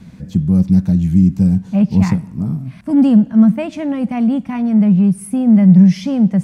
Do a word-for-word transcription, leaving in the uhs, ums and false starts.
që bëhet nga kaq vite ose. Fu ndim, më the që në Itali ka një ndërgjegjësim dhe ndryshim të